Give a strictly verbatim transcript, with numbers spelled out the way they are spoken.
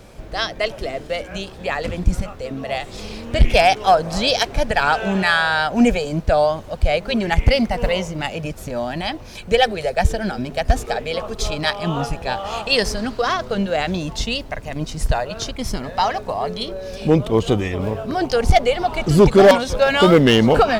Da, dal club di Viale venti settembre, perché oggi accadrà una, un evento, ok? Quindi una trentatreesima edizione della guida gastronomica tascabile cucina e musica. E io sono qua con due amici, perché amici storici, che sono Paolo Coghi, Montorsi Adelmo, Montorsi Adelmo che tutti Zucchero, conoscono come Memo. come